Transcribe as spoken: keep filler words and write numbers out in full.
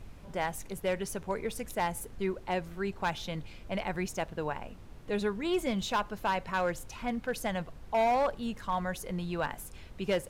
Desk is there to support your success through every question and every step of the way. There's a reason Shopify powers ten percent of all e-commerce in the U S because